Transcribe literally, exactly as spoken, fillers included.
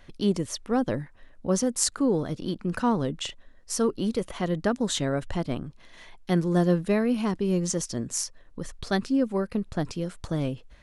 Edith's brother was at school at Eton College, so Edith had a double share of petting, and led a very happy existence, with plenty of work and plenty of play.